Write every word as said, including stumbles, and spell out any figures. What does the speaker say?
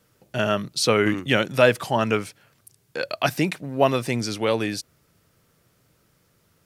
Um, so, mm. you know, they've kind of, I think one of the things as well is